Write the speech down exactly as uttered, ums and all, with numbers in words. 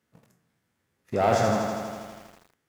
في عشرة